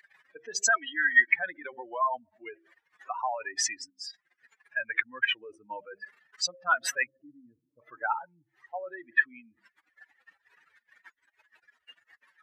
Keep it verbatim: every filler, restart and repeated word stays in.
At this time of year, you kind of get overwhelmed with the holiday seasons and the commercialism of it. Sometimes Thanksgiving is a forgotten holiday between